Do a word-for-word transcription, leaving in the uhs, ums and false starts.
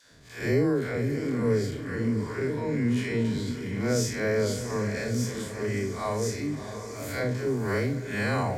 They were continually bringing critical new changes to the U S C I S from N C twenty policy effective right now.